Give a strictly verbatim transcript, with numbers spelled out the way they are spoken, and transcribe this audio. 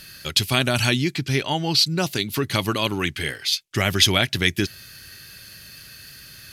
to find out how you could pay almost nothing for covered auto repairs. Drivers who activate this